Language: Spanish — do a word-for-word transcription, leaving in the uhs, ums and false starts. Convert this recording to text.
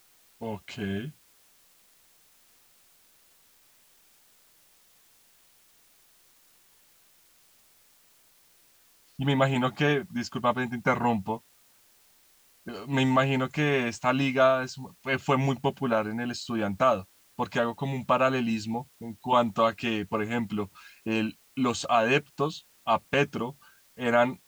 Ok. Y me imagino que, disculpa, te interrumpo, eh, me imagino que esta liga es- fue, fue muy popular en el estudiantado, porque hago como un paralelismo en cuanto a que, por ejemplo, el- los adeptos a Petro eran